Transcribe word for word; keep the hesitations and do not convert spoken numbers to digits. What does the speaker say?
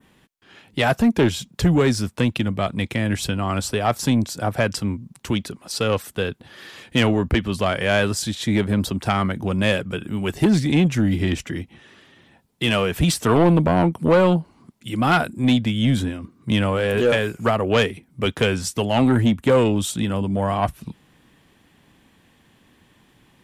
Yeah, I think there's two ways of thinking about Nick Anderson, honestly. I've seen, I've had some tweets of myself that, you know, where people's like, yeah, let's just give him some time at Gwinnett. But with his injury history, you know, if he's throwing the ball well, you might need to use him, you know, as, yeah. as, right away. Because the longer he goes, you know, the more off